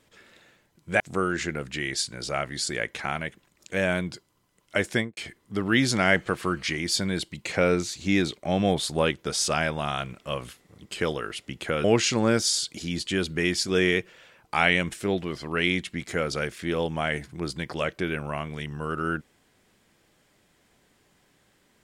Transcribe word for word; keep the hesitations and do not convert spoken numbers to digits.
That version of Jason is obviously iconic. And I think the reason I prefer Jason is because he is almost like the Cylon of killers. Because emotionless, he's just basically, I am filled with rage because I feel my was neglected and wrongly murdered.